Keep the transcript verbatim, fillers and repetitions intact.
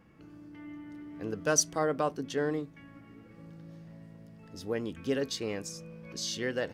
And the best part about the journey is when you get a chance to share that